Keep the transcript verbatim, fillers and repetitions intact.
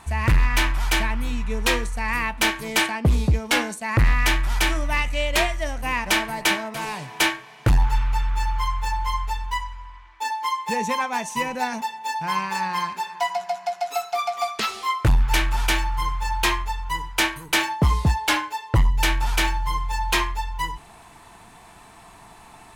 Amigo rosa, porque esse amigo rosa, tu vai querer jogar, então vai, então vai. D G na batida, ah.